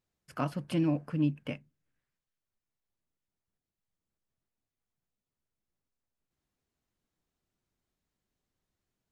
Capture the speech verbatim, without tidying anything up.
ですか、そっちの国って。